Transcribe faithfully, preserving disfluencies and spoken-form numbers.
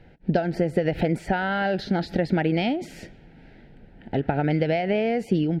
Doncs des de defensar els nostres mariners, el pagament de vedes i un